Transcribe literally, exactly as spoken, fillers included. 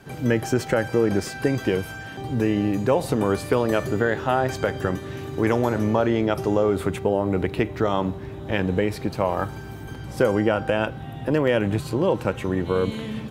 makes this track really distinctive. The dulcimer is filling up the very high spectrum. We don't want it muddying up the lows, which belong to the kick drum and the bass guitar. So we got that, and then we added just a little touch of reverb.